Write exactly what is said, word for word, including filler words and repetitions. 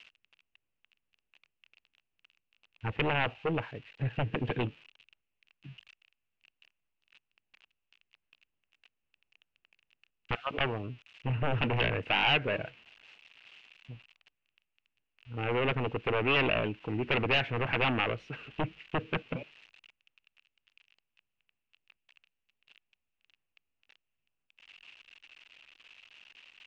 هاكلها في كل حاجة. آه طبعا. ده سعادة يعني. انا عايز اقول لك انا كنت ببيع ال- الكمبيوتر بتاعي عشان اروح اجمع بس.